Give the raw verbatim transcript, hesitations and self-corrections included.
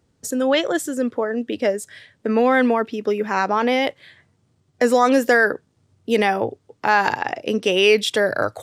So the wait list is important because the more and more people you have on it, as long as they're, you know, uh, engaged or, or